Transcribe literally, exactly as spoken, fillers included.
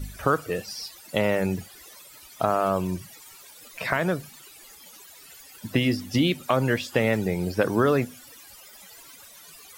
purpose, and um, kind of these deep understandings that really